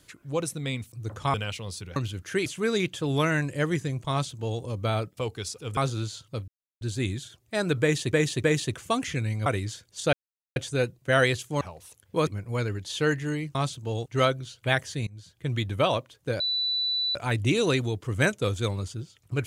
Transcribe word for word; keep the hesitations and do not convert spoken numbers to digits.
What is the main the, the National Institute of Forms of Treatment? It's really to learn everything possible about focus of the causes of disease and the basic, basic, basic functioning of bodies, such that various forms of health, well, whether it's surgery, possible drugs, vaccines, can be developed that ideally will prevent those illnesses, but